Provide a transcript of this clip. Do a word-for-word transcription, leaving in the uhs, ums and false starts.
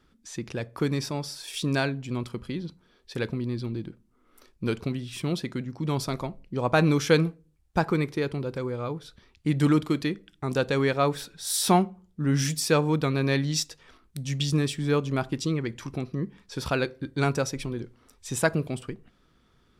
c'est que la connaissance finale d'une entreprise, c'est la combinaison des deux. Notre conviction, c'est que du coup, dans cinq ans, il n'y aura pas de Notion pas connecté à ton data warehouse, et de l'autre côté, un data warehouse sans le jus de cerveau d'un analyste, du business user, du marketing, avec tout le contenu, ce sera l'intersection des deux. C'est ça qu'on construit.